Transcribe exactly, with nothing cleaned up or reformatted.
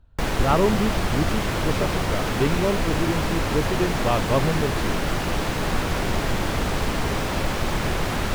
প্রারম্ভিক ব্রিটিশ প্রশাসকরা বেঙ্গল প্রেসিডেন্সির প্রেসিডেন্ট বা গভর্নর ছিলেন।